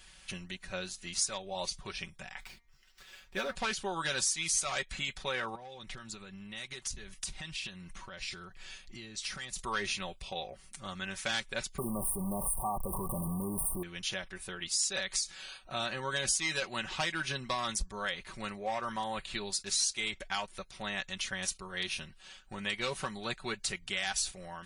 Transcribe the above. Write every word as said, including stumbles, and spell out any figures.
because the cell wall is pushing back. The other place where we're going to see psi p play a role in terms of a negative tension pressure is transpirational pull. Um, and in fact, that's pretty much the next topic we're going to move to in chapter thirty-six. Uh, and we're going to see that when hydrogen bonds break, when water molecules escape out the plant in transpiration, when they go from liquid to gas form,